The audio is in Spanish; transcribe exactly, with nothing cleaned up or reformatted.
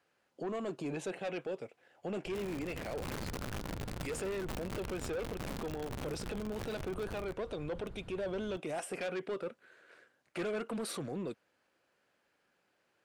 Uno no quiere ser Harry Potter, uno quiere vivir en Hogwarts. Y ese es el punto principal, porque como por eso es que a mí me gusta la película de Harry Potter, no porque quiera ver lo que hace Harry Potter, quiero ver cómo es su mundo.